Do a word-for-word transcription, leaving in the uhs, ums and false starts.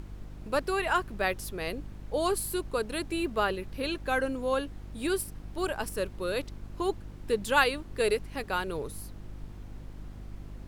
بطور اکھ بیٹسمین، اوس سُہ قۄدرتی بالہِ ٹھِل کڑن وول یُس پُر اثر پٲٹھۍ ہُک تہٕ ڈرائیو کٔرِتھ ہٮ۪کان اوس۔